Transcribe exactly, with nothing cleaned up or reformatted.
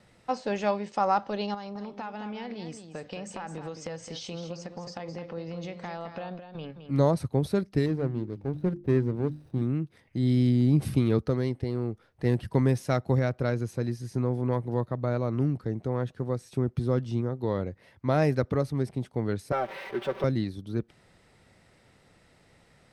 Nossa, eu já ouvi falar, porém ela ainda não estava na minha lista. Quem sabe você assistindo, você consegue depois indicar ela pra mim. Nossa, com certeza, amiga, com certeza, vou sim. E, enfim, eu também tenho, tenho que começar a correr atrás dessa lista, senão eu vou- não vou acabar ela nunca. Então acho que eu vou assistir um episodinho agora. Mas da próxima vez que a gente conversar, eu te atualizo dos